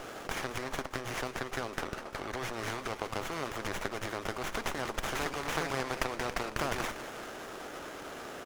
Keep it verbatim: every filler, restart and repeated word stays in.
w tysiąc dziewięćset pięćdziesiątym piątym. Różne źródła pokazują dwudziestego dziewiątego stycznia lub trzeciego lutego. Zajmujemy tę datę